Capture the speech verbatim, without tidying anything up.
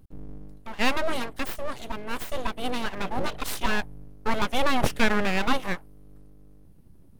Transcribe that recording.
العالم ينقسم إلى الناس الذين يعملون الأشياء والذين يشكرون عليها.